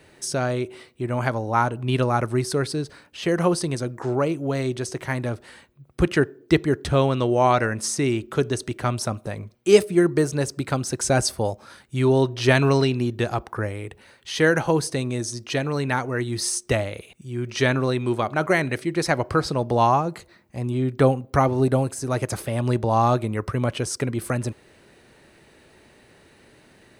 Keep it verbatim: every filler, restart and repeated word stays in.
site, you don't have a lot of, need a lot of resources, shared hosting is a great way just to kind of put your dip your toe in the water and see, could this become something? If your business becomes successful, you will generally need to upgrade. Shared hosting is generally not where you stay. You generally move up. Now, granted, if you just have a personal blog and you don't probably don't like it's a family blog and you're pretty much just going to be friends and